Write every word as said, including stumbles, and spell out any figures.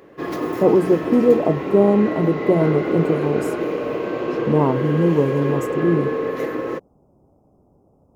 that was repeated again and again at intervals. Now he knew where they must lead.